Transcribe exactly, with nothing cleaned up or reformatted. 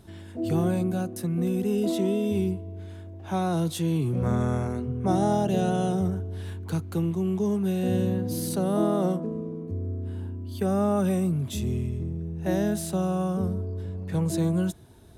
여행 같은 일이지 하지만 말야 가끔 궁금했어. 여행지에서 평생을